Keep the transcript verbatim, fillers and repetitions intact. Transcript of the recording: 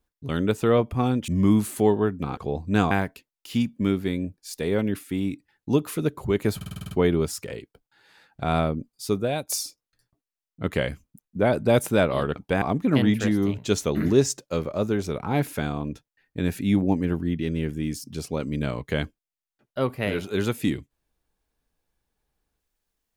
learn to throw a punch, move forward, knuckle. No, back, keep moving, stay on your feet, look for the quickest way to escape. Um, so that's, okay, that that's that article. I'm going to read you just a list of others that I found. And if you want me to read any of these, just let me know, okay? Okay. There's, there's a few.